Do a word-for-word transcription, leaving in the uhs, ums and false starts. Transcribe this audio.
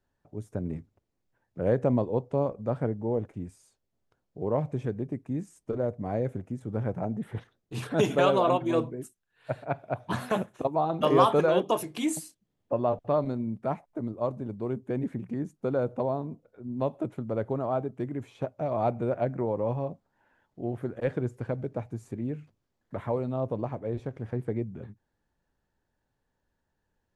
واستنيت لغايه اما القطه دخلت جوه الكيس، ورحت شديت الكيس، طلعت معايا في الكيس ودخلت عندي في يا طلعت نهار عندي جوه ابيض. البيت. طبعا هي طلعت طلعت، القطه في الكيس؟ طلعتها من تحت من الارض للدور التاني في الكيس، طلعت طبعا نطت في البلكونه وقعدت تجري في الشقه، وقعدت اجري وراها، وفي الاخر استخبت تحت السرير، بحاول ان انا اطلعها باي شكل، خايفه جدا.